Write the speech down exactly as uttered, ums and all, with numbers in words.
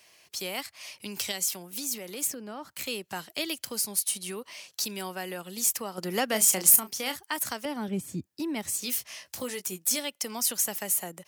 Pierre, une création visuelle et sonore créée par Electroson Studio qui met en valeur l'histoire de l'abbatiale Saint-Pierre à travers un récit immersif projeté directement sur sa façade.